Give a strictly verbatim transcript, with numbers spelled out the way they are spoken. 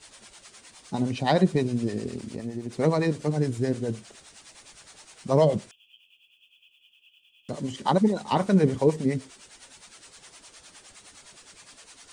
انا مش عارف ال... يعني اللي بيتفرجوا عليه بيتفرجوا عليه ازاي بجد. ده رعب. لا، مش عارف. عارف ان اللي بيخوفني ايه؟